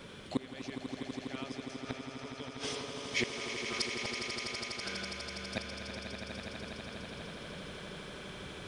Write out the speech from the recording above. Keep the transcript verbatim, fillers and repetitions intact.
že